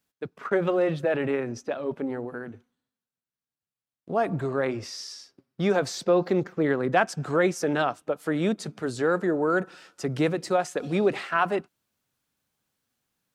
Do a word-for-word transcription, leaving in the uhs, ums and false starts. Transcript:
the privilege that it is to open your word. What grace. You have spoken clearly. That's grace enough. But for you to preserve your word, to give it to us, that we would have it